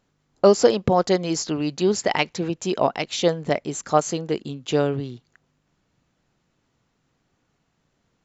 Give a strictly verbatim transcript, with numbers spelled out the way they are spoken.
Also important is to reduce the activity or action that is causing the injury.